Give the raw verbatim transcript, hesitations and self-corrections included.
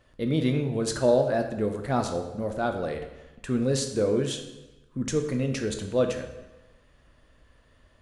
A meeting was called at the Dover Castle, North Adelaide, to enlist those who took an interest in bloodshed.